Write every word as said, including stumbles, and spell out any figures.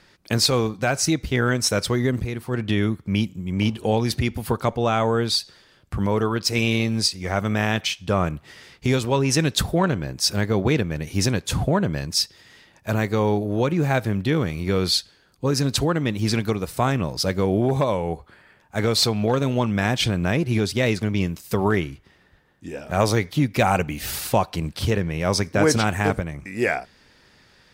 And so that's the appearance. That's what you're getting paid for to do. Meet meet all these people for a couple hours. Promoter retains. You have a match. Done. He goes, well, he's in a tournament. And I go, wait a minute. He's in a tournament? And I go, what do you have him doing? He goes, well, he's in a tournament. He's going to go to the finals. I go, whoa. I go, so more than one match in a night? He goes, yeah, he's going to be in three. Yeah. I was like, you got to be fucking kidding me. I was like, that's Which, not happening. If, yeah.